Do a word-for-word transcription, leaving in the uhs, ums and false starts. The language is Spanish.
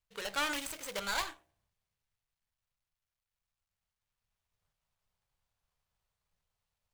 película, ¿cómo me dijiste que se llamaba?